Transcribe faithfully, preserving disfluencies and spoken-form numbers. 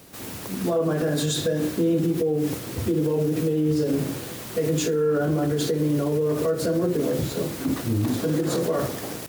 a lot of my time is just spent meeting people, being involved with the committees, and making sure I'm understanding all the parts I'm working with. So mm-hmm. It's been good so far.